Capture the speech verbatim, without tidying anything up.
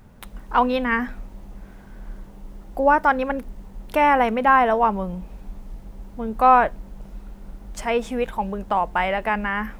เอางี้นะกูว่าตอนนี้มันแก้อะไรไม่ได้แล้วว่ะมึงมึงก็ใช้ชีวิตของมึงต่อไปแล้วกันนะ